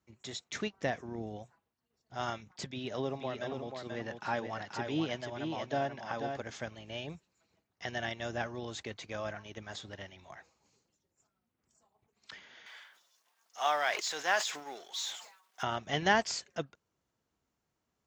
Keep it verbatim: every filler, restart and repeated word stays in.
just tweak that rule um, to be a little more amenable to the way that I want it to be, and then when I'm all done, I will put a friendly name, and then I know that rule is good to go. I don't need to mess with it anymore. All right, so that's rules, um, and that's a,